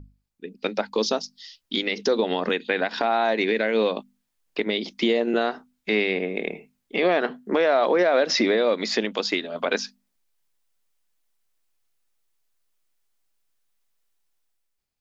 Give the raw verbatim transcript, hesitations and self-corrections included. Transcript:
de tantas cosas y necesito como re- relajar y ver algo que me distienda. eh, y bueno, voy a, voy a ver si veo Misión Imposible, me parece.